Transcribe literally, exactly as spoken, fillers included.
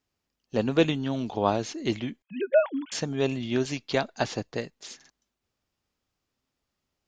La nouvelle Union hongroise élut Sámuel Józsika à sa tête.